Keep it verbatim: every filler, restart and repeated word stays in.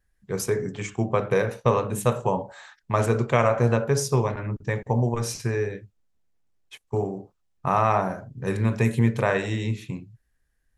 Eu sei, desculpa até falar dessa forma, mas é do caráter da pessoa, né? Não tem como você, tipo, ah, ele não tem que me trair, enfim.